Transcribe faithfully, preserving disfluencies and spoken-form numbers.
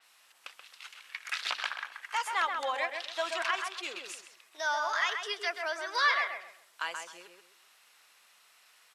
That's not water. Those are ice cubes. No, ice cubes are frozen water. Ice cube?